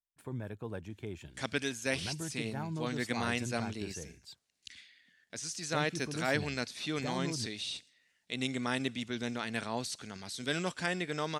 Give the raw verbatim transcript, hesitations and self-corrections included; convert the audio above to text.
Kapitel sechzehn wollen wir gemeinsam lesen. Es ist die Seite dreihundertvierundneunzig in den Gemeindebibeln, wenn du eine rausgenommen hast. Und wenn du noch keine genommen